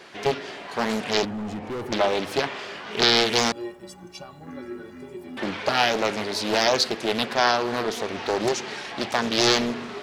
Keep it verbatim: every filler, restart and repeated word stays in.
con el municipio de Filadelfia. Eh, escuchamos las diferentes dificultades, las necesidades que tiene cada uno de los territorios y también